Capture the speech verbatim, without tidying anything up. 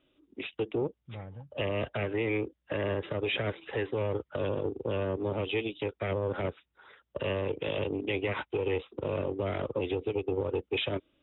بیست و دو بله. از این صد و شصت هزار مهاجری که قرار هست نگه داره و اجازه بده وارد بشن